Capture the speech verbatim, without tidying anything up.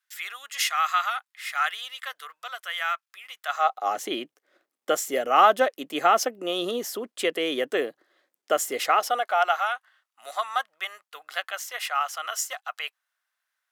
फिरूज़ शाहः शारीरिकदुर्बलतया पीडितः आसीत्। तस्य राज-इतिहासज्ञैः सूच्यते यत् तस्य शासनकालः मुहम्मद् बिन् तुघ्लकस्य शासनस्य अपेक्षया